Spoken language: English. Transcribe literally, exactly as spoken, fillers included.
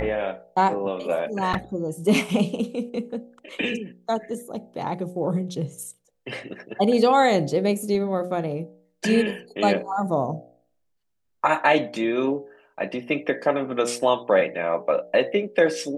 Yeah, that I love that. I laugh to this day. He's got this like bag of oranges, and he's orange. It makes it even more funny. Do you like Yeah, Marvel? I, I do. I do think they're kind of in a slump right now, but I think they're